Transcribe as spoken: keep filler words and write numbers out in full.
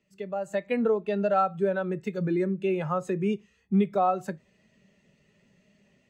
इसके बाद second row के अंदर आप जो है ना मिथिक अबिलियम के यहाँ से भी निकाल सकते